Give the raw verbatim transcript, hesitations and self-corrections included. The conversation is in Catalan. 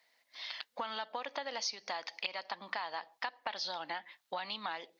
Quan la porta de la ciutat era tancada, cap persona o animal